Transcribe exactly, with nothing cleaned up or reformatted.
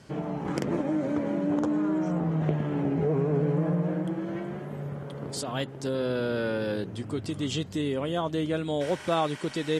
On s'arrête euh, du côté des G T. Regardez également, on repart du côté des